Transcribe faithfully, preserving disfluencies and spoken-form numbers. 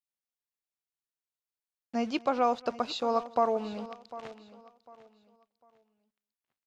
найди пожалуйста поселок паромный